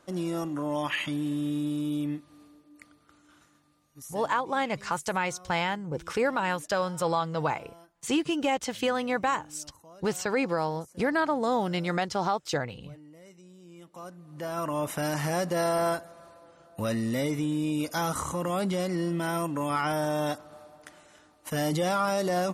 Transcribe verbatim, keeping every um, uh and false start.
We'll outline a customized plan with clear milestones along the way, so you can get to feeling your best. With Cerebral, you're not alone in your mental health journey.